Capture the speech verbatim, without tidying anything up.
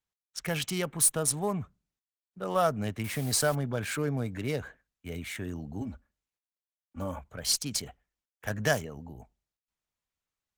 Скажете, я пустозвон? Да ладно, это еще не самый большой мой грех. Я еще и лгун. Но, простите, когда я лгу?